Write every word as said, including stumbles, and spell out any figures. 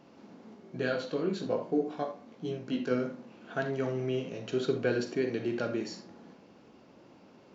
There Are stories about Ho Hak Ean Peter Han Yong May and Joseph Balestier in The Database